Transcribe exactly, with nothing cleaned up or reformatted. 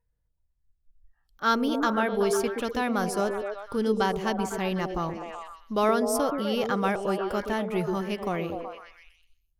আমি আমাৰ বৈচিত্ৰতাৰ মাজত কোনো বাধা বিচাৰি নাপাওঁ, বৰঞ্চ ইয়ে আমাৰ ঐক্যতা দৃঢ়হে কৰে।